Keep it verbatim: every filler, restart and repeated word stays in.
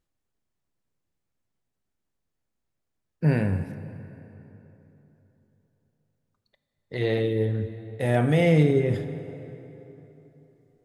Mm. E, e a me